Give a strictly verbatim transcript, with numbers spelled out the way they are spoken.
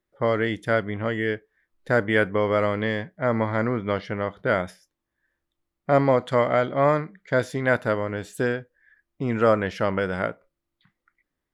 پاره‌ای تبیین‌های طبیعت باورانه اما هنوز ناشناخته است. اما تا الان کسی نتوانسته این را نشان بدهد.